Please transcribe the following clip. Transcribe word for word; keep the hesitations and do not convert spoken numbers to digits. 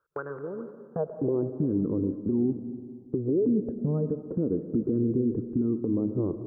When I once had my hand on his door, a warm tide of courage began again to flow from my heart.